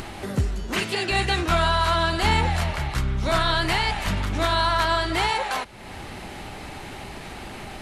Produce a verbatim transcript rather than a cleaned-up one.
We can get them running, running, running.